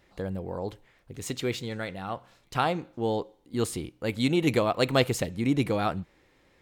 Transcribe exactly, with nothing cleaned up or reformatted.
there in the world, like the situation you're in right now, time will, you'll see. Like you need to go out, like Micah said, you need to go out and